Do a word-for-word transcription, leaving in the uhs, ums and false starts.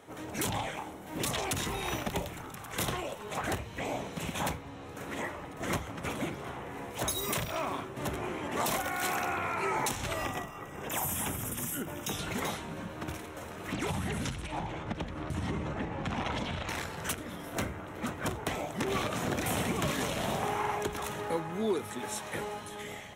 A worthless effort.